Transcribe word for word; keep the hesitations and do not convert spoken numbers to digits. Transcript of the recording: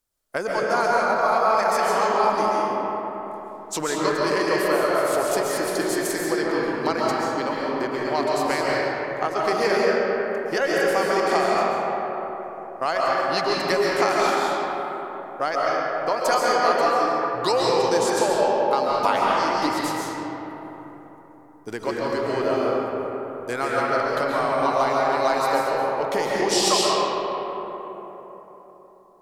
So when they got to the age of uh, fourteen, fifteen, sixteen, when they could manage, you know, they didn't want to spend. I was okay, here, here is the family card, right? You go to get the cash, right? Don't tell me about it. Go to the store and buy a gift. Then they got to be older. Then I come out online, online stuff. Okay, who shop?